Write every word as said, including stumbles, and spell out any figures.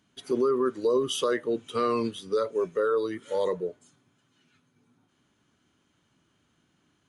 His voice delivered low cycled tones that were barely audible.